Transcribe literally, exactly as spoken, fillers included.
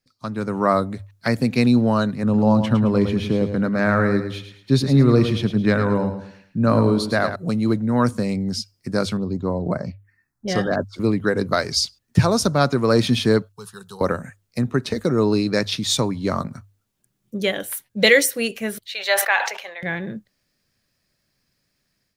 under the rug. I think anyone in a long-term relationship, in a marriage, just any relationship in general, knows that when you ignore things, it doesn't really go away. Yeah. So that's really great advice. Tell us about the relationship with your daughter, and particularly that she's so young. Yes. Bittersweet because she just got to kindergarten.